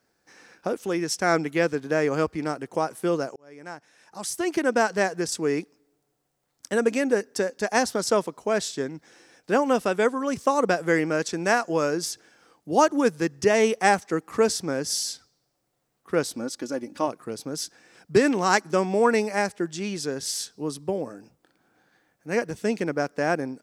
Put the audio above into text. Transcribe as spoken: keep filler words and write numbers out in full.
Hopefully this time together today will help you not to quite feel that way. And I, I was thinking about that this week, and I began to, to, to ask myself a question that I don't know if I've ever really thought about very much, and that was, what would the day after Christmas, Christmas, because I didn't call it Christmas, been like the morning after Jesus was born? And I got to thinking about that, and